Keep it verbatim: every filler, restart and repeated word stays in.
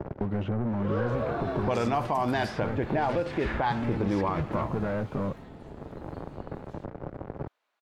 But enough on that subject. Now let's get back to the new iPhone.